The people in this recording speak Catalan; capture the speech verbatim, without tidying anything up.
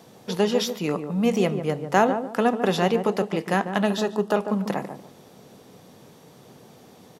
de gestió mediambiental que l'empresari pot aplicar en executar el contracte.